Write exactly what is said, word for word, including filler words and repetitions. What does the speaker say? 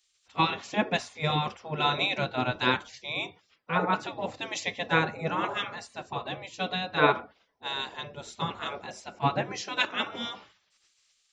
تاریخچه بسیار طولانی رو داره در چین. البته گفته میشه که در ایران هم استفاده میشده، در هندوستان هم استفاده میشده، اما